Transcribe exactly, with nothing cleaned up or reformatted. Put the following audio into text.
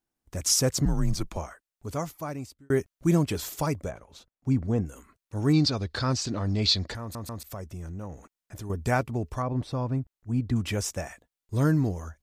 that sets Marines apart. With our fighting spirit, we don't just fight battles, we win them. Marines are the constant our nation counts on to fight the unknown. And through adaptable problem solving, we do just that. Learn more